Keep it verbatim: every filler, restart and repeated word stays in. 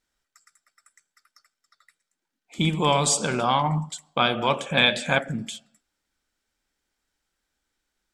He was alarmed by what had happened.